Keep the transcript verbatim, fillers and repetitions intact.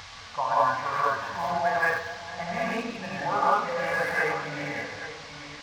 gone through her school with it, and maybe even worked with it.